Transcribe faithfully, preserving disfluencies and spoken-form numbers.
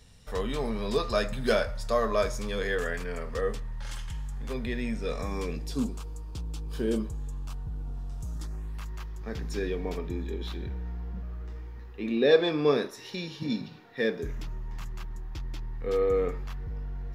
Bro, you don't even look like you got Starlocks in your hair right now, bro. You gonna get these uh, um two. Feel me? I can tell your mama did your shit. eleven months, hee hee, Heather. Uh